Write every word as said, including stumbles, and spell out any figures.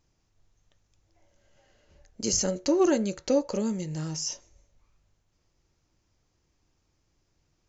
десантура никто кроме нас